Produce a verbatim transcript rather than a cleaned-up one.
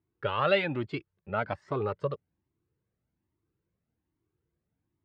కాలేయం రుచి నాకు అస్సలు నచ్చదు.